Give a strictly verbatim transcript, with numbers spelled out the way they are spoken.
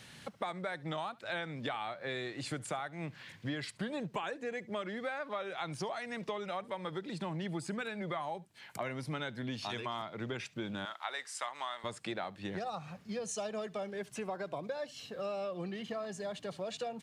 Bamberg Nord, ähm, ja, äh, ich würde sagen, wir spielen den Ball direkt mal rüber, weil an so einem tollen Ort waren wir wirklich noch nie. Wo sind wir denn überhaupt? Aber da müssen wir natürlich Alex. hier mal rüberspielen. Ne? Alex, sag mal, was geht ab hier? Ja, ihr seid heute beim F C Wacker Bamberg äh, und ich als erster Vorstand